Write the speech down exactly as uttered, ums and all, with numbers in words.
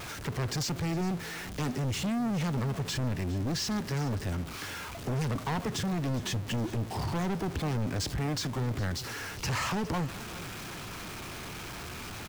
to participate in. And, and here we have an opportunity. We sat down with him. We have an opportunity to do incredible planning as parents and grandparents to help our